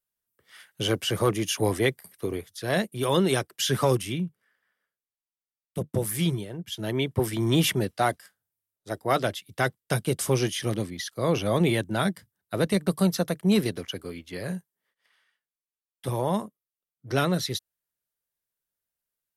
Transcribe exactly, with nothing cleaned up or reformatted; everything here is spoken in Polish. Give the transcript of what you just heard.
że przychodzi człowiek, który chce i on jak przychodzi, to powinien, przynajmniej powinniśmy tak zakładać i tak, takie tworzyć środowisko, że on jednak, nawet jak do końca tak nie wie, do czego idzie, to dla nas jest